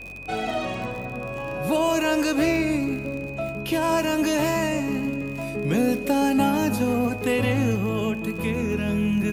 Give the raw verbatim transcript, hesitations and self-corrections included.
वो रंग भी क्या रंग है, मिलता ना जो तेरे होठ के रंग